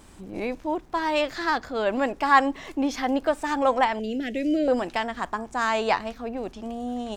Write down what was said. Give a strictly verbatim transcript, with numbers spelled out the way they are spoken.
พูดไปค่ะเขินเหมือนกันดิฉันนี่ก็สร้างโรงแรมนี้มาด้วยมือเหมือนกันนะคะตั้งใจอยากให้เขาอยู่ที่นี่